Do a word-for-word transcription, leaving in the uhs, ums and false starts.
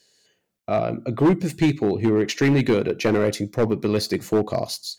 Um, a group of people who are extremely good at generating probabilistic forecasts